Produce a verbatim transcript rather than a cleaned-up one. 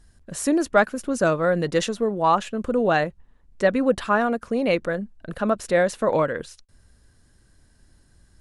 As soon as breakfast was over and the dishes were washed and put away, Debbie would tie on a clean apron and come upstairs for orders.